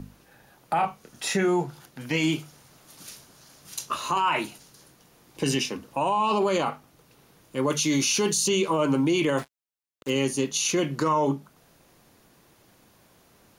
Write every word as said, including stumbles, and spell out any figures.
up to the high position, all the way up. And what you should see on the meter is it should go